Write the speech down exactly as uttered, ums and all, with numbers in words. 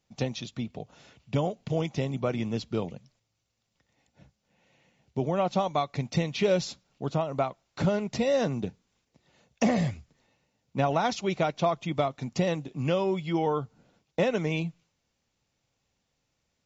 contentious people. Don't point to anybody in this building. But we're not talking about contentious. We're talking about contend. Now, last week I talked to you about contend. Know your enemy.